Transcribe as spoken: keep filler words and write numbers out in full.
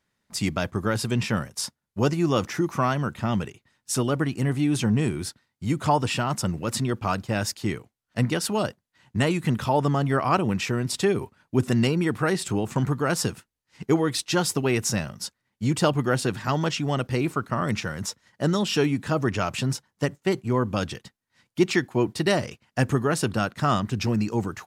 To you by Progressive Insurance. Whether you love true crime or comedy, celebrity interviews or news, you call the shots on what's in your podcast queue. And guess what? Now you can call them on your auto insurance too with the Name Your Price tool from Progressive. It works just the way it sounds. You tell Progressive how much you want to pay for car insurance, and they'll show you coverage options that fit your budget. Get your quote today at progressive dot com to join the over